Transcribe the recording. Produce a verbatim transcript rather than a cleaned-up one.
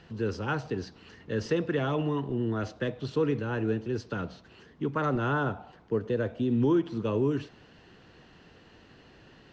desastres, é, sempre há uma, um aspecto solidário entre estados. E o Paraná, por ter aqui muitos gaúchos,